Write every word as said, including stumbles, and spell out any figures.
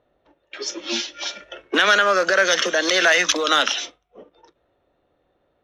nama nama garagalchuudhaan nee laayif goonaaf